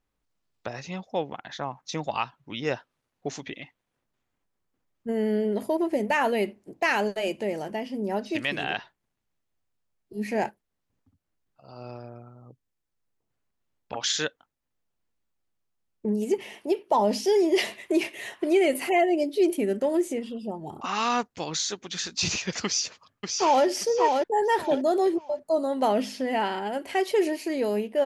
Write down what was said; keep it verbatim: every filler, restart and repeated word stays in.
白天或晚上，精华、乳液、护肤品、嗯，护肤品大类大类对了，但是你要具体一点，洗面奶、不是，呃，保湿。你这你保湿，你这你你得猜那个具体的东西是什么。啊，保湿不就是具体的东西吗？不行，保湿，现在很多东西都都能保湿呀，它确实是有一个